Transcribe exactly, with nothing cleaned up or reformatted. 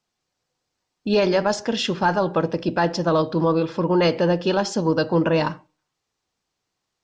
I ella va escarxofar del portaequipatge de l'automòbil furgoneta de qui l'ha sabuda conrear.